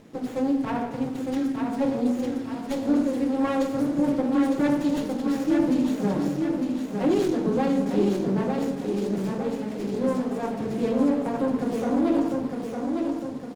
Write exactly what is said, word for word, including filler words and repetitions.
Кто-то занимается спортом, но практически все отлично. Конечно, бывает время, бывает время, бывает время, завтра пионер, потом комсомолец, потом комсомолец.